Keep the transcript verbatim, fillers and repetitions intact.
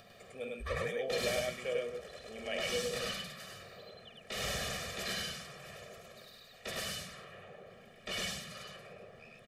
when because they overlap each other, and you might miss them.